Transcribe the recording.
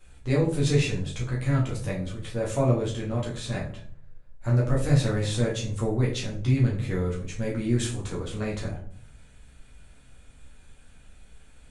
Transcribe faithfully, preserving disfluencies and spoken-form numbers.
The old physicians took account of things which their followers do not accept, and the professor is searching for witch and demon cures which may be useful to us later.